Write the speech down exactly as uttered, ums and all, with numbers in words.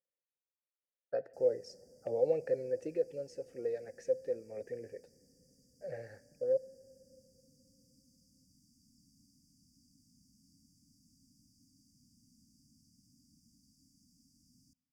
طيب كويس. هو عموما كان النتيجة اتنين صفر ليا، انا كسبت المرتين اللي فاتوا. آه،